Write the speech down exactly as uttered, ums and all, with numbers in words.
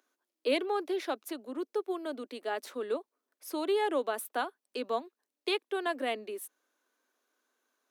এর মধ্যে সবচেয়ে গুরুত্বপূর্ণ দুটি গাছ হল শোরিয়া রোবাস্তা এবং টেকটোনা গ্র্যান্ডিস।